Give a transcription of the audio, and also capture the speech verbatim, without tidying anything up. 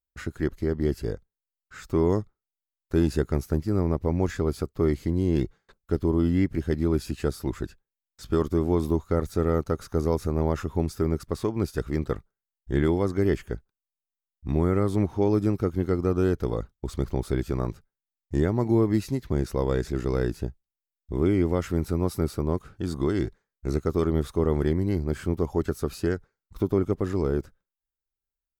наши крепкие объятия. Что? Таисия Константиновна поморщилась от той ахинеи, которую ей приходилось сейчас слушать. Спертый воздух карцера так сказался на ваших умственных способностях, Винтер? Или у вас горячка? Мой разум холоден, как никогда до этого, усмехнулся лейтенант. Я могу объяснить мои слова, если желаете. Вы и ваш венценосный сынок — изгои, за которыми в скором времени начнут охотиться все, кто только пожелает.